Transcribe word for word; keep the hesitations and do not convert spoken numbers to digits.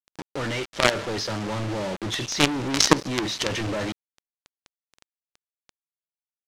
ornate fireplace on one wall, which had seen recent use judging by the